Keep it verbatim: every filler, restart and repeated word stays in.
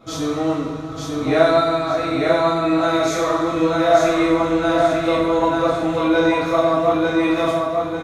يا أيها الناس اعبدوا يا أيها الناس اتقوا ربكم الذي خلق الذي خلق